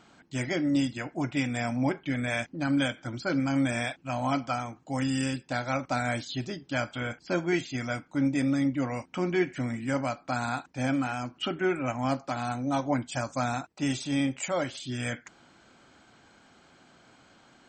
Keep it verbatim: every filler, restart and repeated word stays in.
예금니지 우리네 못주네 냠네 덤선낭네 라와당 고예 자갈당 시디자도 서구시라 군디는 주로 통도중 여봤다 대나 수두라와당 나곤차자 대신 초시